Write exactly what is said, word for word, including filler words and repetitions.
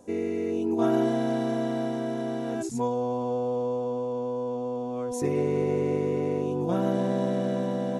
Sing once more, sing once